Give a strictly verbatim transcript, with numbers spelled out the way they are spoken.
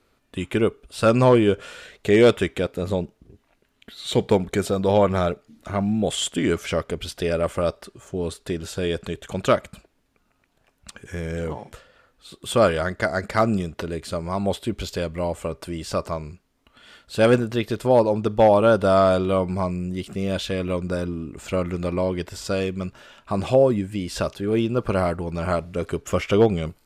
dyker upp. Sen har ju, kan jag tycka att en sån som Tomkins ändå har den här, han måste ju försöka prestera för att få till sig ett nytt kontrakt. Eh, ja. så, så är det, han kan, han kan ju inte liksom, han måste ju prestera bra för att visa att han, så jag vet inte riktigt vad, om det bara är där eller om han gick ner sig eller om det är Frölunda-laget i sig, men han har ju visat, vi var inne på det här då när det här dök upp första gången,